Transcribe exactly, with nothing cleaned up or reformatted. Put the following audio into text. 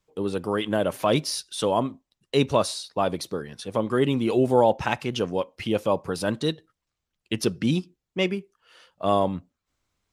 It was a great night of fights. So I'm A plus live experience. If I'm grading the overall package of what P F L presented, it's a B maybe. Um,